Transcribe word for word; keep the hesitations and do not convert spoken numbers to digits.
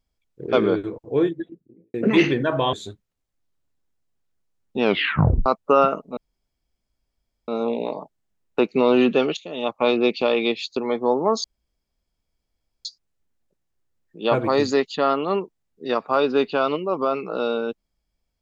Tabii. Ee, o yüzden birbirine bağımsız. Ya şu, hatta e, teknoloji demişken yapay zekayı geçiştirmek olmaz. Tabii Yapay ki. zekanın yapay zekanın da ben